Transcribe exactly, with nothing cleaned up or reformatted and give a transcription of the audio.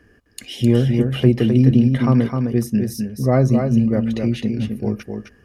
Here he played the leading comic business, rising in reputation and fortune.